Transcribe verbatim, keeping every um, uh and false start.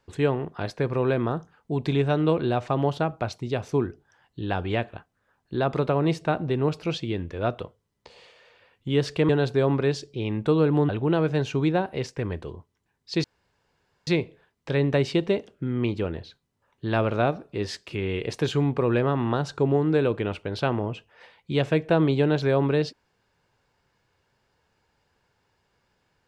solución a este problema utilizando la famosa pastilla azul, la Viagra, la protagonista de nuestro siguiente dato. Y es que millones de hombres en todo el mundo alguna vez en su vida este método. Sí, sí, treinta y siete millones. La verdad es que este es un problema más común de lo que nos pensamos y afecta a millones de hombres